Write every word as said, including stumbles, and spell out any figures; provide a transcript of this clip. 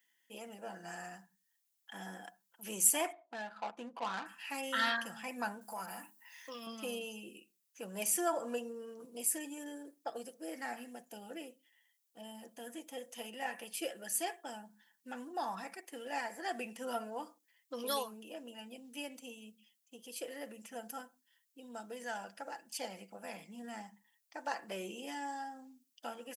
Thì em ấy bảo là, à, vì sếp mà khó tính quá, hay À. kiểu hay mắng quá. Ừm. Thì kiểu ngày xưa bọn mình ngày xưa như tội được biết nào, nhưng mà tớ thì ờ, tớ thì th thấy là cái chuyện mà sếp mà mắng mỏ hay các thứ là rất là bình thường, đúng không? Đúng Thì rồi. mình nghĩ là mình là nhân viên thì thì cái chuyện rất là bình thường thôi. Nhưng mà bây giờ các bạn trẻ thì có vẻ như là các bạn đấy, a, có những cái